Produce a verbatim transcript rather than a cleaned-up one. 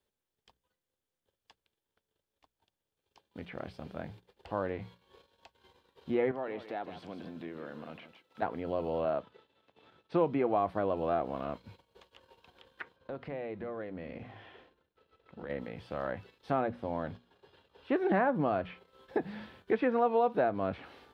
Let me try something. Party. Yeah, we've already established this one doesn't do very much. Not when you level it up. So it'll be a while before I level that one up. Okay, Do Re Mi. Re Mi, sorry. Sonic Thorn. She doesn't have much. Guess she doesn't level up that much.